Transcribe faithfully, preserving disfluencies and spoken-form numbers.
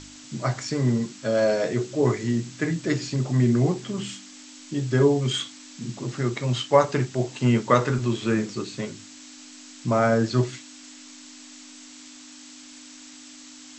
assim, é, eu corri trinta e cinco minutos e deu uns, foi o que, uns quatro e pouquinho, quatro e duzentos, assim. Mas eu